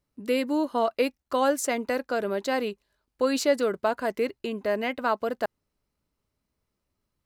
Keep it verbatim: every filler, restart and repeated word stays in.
देबू हो एक call centre कर्मचारी पयशे जोडपा खातीर इंटरनेट वापरता.